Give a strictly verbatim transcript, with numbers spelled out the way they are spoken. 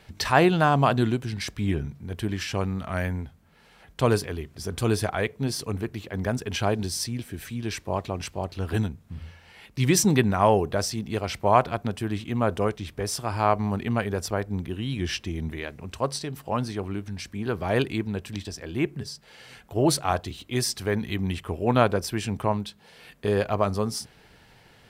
Teilnahme an den Olympischen Spielen natürlich schon ein tolles Erlebnis, ein tolles Ereignis und wirklich ein ganz entscheidendes Ziel für viele Sportler und Sportlerinnen. Mhm. Die wissen genau, dass sie in ihrer Sportart natürlich immer deutlich bessere haben und immer in der zweiten Riege stehen werden. Und trotzdem freuen sich auf Olympischen Spiele, weil eben natürlich das Erlebnis großartig ist, wenn eben nicht Corona dazwischen kommt. Äh, aber ansonsten